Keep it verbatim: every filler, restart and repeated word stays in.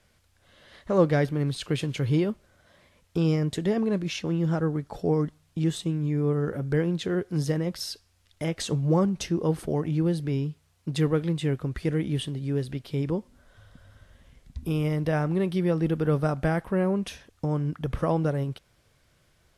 Hello guys, my name is Christian Trujillo, and today I'm going to be showing you how to record using your Behringer Xenex X one two zero four U S B directly into your computer using the U S B cable. And uh, I'm going to give you a little bit of a background on the problem that I